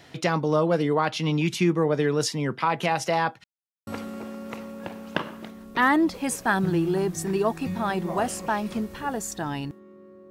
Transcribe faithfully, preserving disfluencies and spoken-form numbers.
down below, whether you're watching in YouTube or whether you're listening to your podcast app. And his family lives in the occupied West Bank in Palestine.